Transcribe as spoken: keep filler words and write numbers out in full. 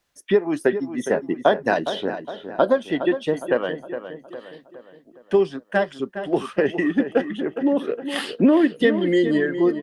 первую статью десятый. А дальше? А дальше идет часть вторая. Тоже так же плохо, так же плохо. Но, тем не менее, вот